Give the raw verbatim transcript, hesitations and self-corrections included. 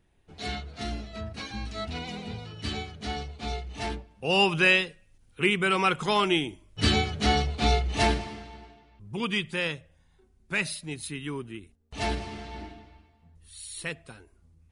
Ovde, libero Marconi. Budite pesnici, ljudi. Setan.